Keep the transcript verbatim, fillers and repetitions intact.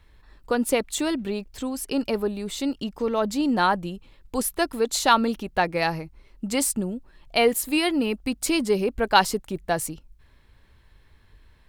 Conceptual breakthroughs ਇਨ evolution ecology ਨਾਂਅ ਦੀ ਪੁਸਤਕ ਵਿੱਚ ਸ਼ਾਮਿਲ ਕੀਤਾ ਗਿਆ ਹੈ, ਜਿਸ ਨੂੰ ਐਲਸਵੀਅਰ ਨੇ ਪਿੱਛੇ ਜਿਹੇ ਪ੍ਰਕਾਸ਼ਿਤ ਕੀਤਾ ਸੀ।